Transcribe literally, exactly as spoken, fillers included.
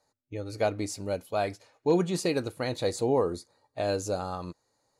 you know, there's got to be some red flags. What would you say to the franchisors as, um,